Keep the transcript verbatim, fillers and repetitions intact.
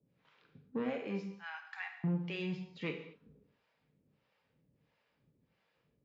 Where is uh, Clementi Street?